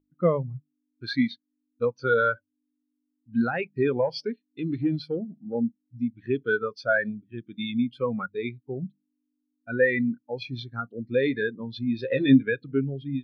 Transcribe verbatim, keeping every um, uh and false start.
te komen. Precies. Dat uh, lijkt heel lastig in beginsel, want die begrippen, dat zijn begrippen die je niet zomaar tegenkomt. Alleen als je ze gaat ontleden, dan zie je ze en in de wettenbundel zie je